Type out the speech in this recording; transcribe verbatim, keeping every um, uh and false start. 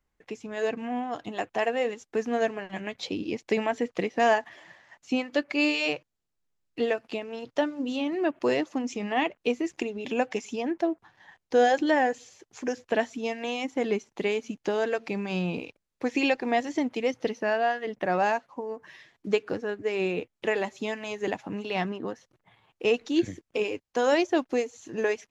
que si me duermo en la tarde, después no duermo en la noche y estoy más estresada. Siento que lo que a mí también me puede funcionar es escribir lo que siento. Todas las frustraciones, el estrés y todo lo que me, pues sí, lo que me hace sentir estresada del trabajo, de cosas de relaciones, de la familia, amigos, X, Sí. eh, todo eso pues lo